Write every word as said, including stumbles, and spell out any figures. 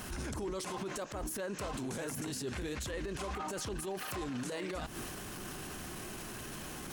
Cooler Spruch mit der Plazenta, du hässliche Bitch. Ey, den Joke gibt es schon so viel länger.